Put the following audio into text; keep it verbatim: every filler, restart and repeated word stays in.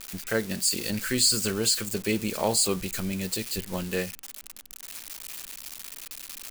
in pregnancy increases the risk of the baby also becoming addicted one day.